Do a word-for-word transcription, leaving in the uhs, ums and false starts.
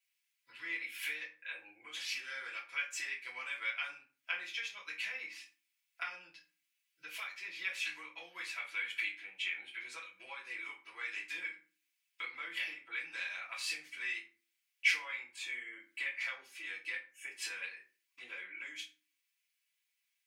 really fit and muscular and athletic and whatever, and, and it's just not the case. And the fact is, yes, you will always have those people in gyms because that's why they look the way they do. But most yeah. people in there are simply trying to get healthier, get fitter, you know, lose